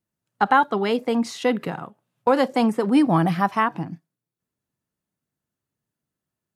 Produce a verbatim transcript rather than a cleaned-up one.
about the way things should go, or the things that we want to have happen.